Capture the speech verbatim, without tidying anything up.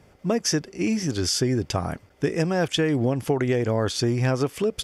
makes it easy to see the time. The M F J one forty-eight R C has a flip